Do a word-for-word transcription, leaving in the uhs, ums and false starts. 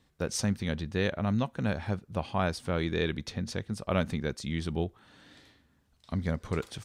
that same thing I did there, and I'm not going to have the highest value there to be ten seconds. I don't think that's usable. I'm going to put it to